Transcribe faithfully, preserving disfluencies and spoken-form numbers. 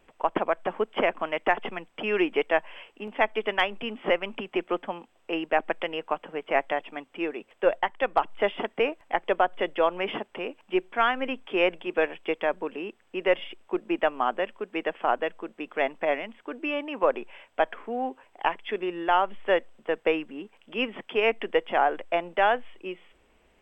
কথাবার্তা হচ্ছে এখন অ্যাটাচমেন্ট থিওরি, যেটা ইনফ্যাক্ট এটা নাইনটিন সেভেন্টিতে প্রথম এই ব্যাপারটা নিয়ে কথা হয়েছে, অ্যাটাচমেন্ট থিওরি। তো একটা বাচ্চার সাথে, একটা বাচ্চার জন্মের সাথে যে প্রাইমারি কেয়ার গিভার যেটা বলি, either could be the mother, could be the father, could be grand parents, could be anybody, but who actually loves the the baby, gives care to the child and does is